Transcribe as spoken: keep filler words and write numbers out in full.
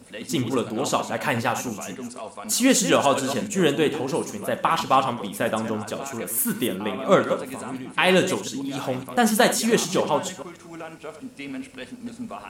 进步了多少？来看一下数据。七月十九号之前，巨人队投手群在八十八场比赛当中缴出了 四点零二 的防御率，挨了九十一轰。但是在七月十九号之后，